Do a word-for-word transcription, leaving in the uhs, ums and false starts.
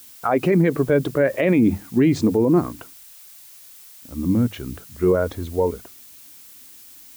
I came here prepared to pay any reasonable amount." And the merchant drew out his wallet.